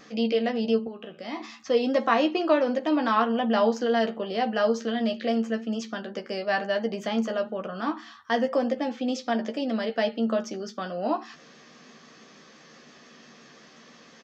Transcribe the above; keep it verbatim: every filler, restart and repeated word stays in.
டீட்டெயிலாக வீடியோ போட்டிருக்கேன். ஸோ இந்த பைப்பிங் கார்டு வந்துட்டு நம்ம நார்மலாக ப்ளவுஸ்லலாம் இருக்கும் இல்லையா, ப்ளவுஸ்லலாம் நெக்லைன்ஸில் ஃபினிஷ் பண்ணுறதுக்கு வேறு ஏதாவது டிசைன்ஸ் எல்லாம் போடுறோன்னா அதுக்கு வந்துட்டு நம்ம ஃபினிஷ் பண்ணுறதுக்கு இந்த மாதிரி பைப்பிங் கார்ட்ஸ் யூஸ் பண்ணுவோம்.